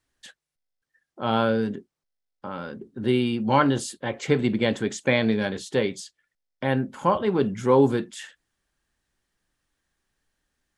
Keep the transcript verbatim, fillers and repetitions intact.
uh, uh, the Martinist activity began to expand in the United States. And partly what drove it